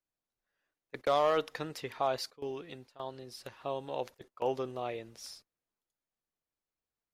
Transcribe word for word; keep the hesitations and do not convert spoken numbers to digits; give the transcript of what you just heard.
The Garrard County High School in town is the home of the Golden Lions.